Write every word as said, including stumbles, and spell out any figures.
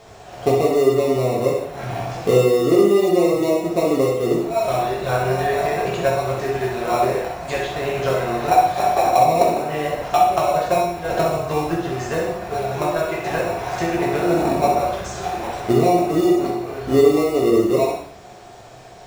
Safa Bey'den merhaba. Ee, yorumlarınızı alın, altı tane bakıyorum. Tabii, yani öncelikle iki defa da tebrik ediyorum abi. Gerçekten iyi mücadele oldu. Ama hani baştan tam dolduğu için bizde mantar ettiler. Tebrik ediyorum, mantar yapacağız. Ürhan, yorumlarını da vereceğim.